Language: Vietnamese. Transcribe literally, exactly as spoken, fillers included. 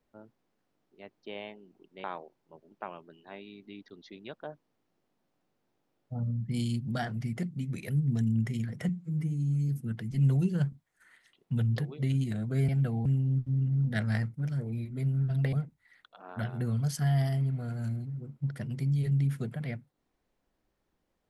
Ờ, Nha Trang, Vũng Tàu, mà Vũng Tàu là mình hay đi thường xuyên nhất á. Ờ, thì bạn thì thích đi biển, mình thì lại thích đi vượt ở trên núi cơ. Mình thích Núi. đi ở bên đồ Đà Lạt với lại bên Măng Đen á. Đoạn À, đường nó xa nhưng mà cảnh thiên nhiên đi phượt nó đẹp.